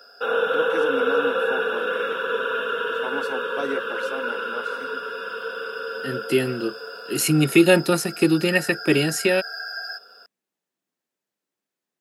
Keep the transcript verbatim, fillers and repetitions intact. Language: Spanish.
Creo que es donde más me enfoco, el famoso buyer persona, ¿no? Entiendo. ¿Significa entonces que tú tienes experiencia